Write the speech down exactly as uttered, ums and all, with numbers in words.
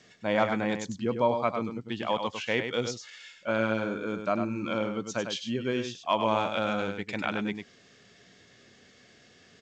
naja, wenn er jetzt einen Bierbauch hat und wirklich out of shape ist, äh, dann äh, wird es halt schwierig, aber äh, wir kennen alle Nick